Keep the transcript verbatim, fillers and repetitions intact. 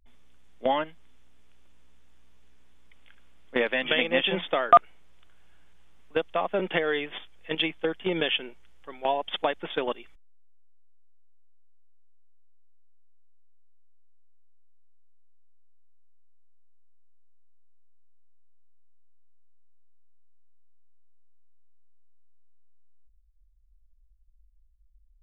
one. We have engine Main ignition. engine start. Liftoff Antares N G thirteen mission from Wallops Flight Facility.